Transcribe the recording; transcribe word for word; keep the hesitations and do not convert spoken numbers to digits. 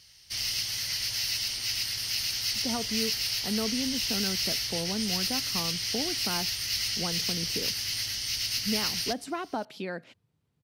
to help you, and they'll be in the show notes at four one more dot com forward slash one twenty-two. Now, let's wrap up here.